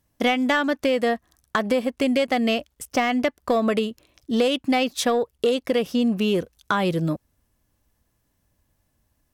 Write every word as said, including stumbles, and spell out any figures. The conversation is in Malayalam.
രണ്ടാമത്തേത് അദ്ദേഹത്തിൻ്റെ തന്നെ standup comedy late night show ഏക് രഹിൻ വീർ ആയിരുന്നു.